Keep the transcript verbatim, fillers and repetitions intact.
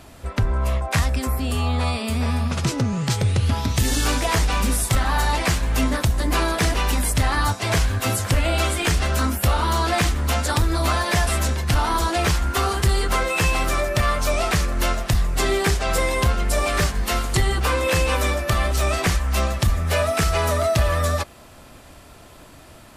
I can feel it. You got me started, ain't nothing on earth can stop it. It's crazy, I'm falling, don't know what else to call it. Oh, do you believe in magic? Do you, do you, do you, do you believe in magic?